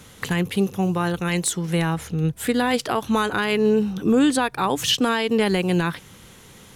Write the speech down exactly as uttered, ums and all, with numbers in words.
kleinen Ping-Pong-Ball reinzuwerfen. Vielleicht auch mal einen Müllsack aufschneiden, der Länge nach